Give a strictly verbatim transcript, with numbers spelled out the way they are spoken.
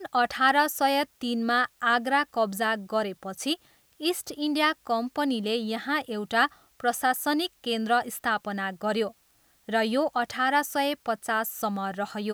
अठार सय तिनमा आगरा कब्जा गरेपछि इस्ट इन्डिया कम्पनीले यहाँ एउटा प्रशासनिक केन्द्र स्थापना गऱ्यो र यो अठार सय पचाससम्म रह्यो।